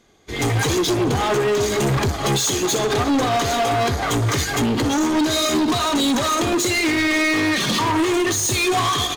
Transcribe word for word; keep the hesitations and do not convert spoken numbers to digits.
风中大瑞，寻找盼望，不能把你忘记，爱的希望。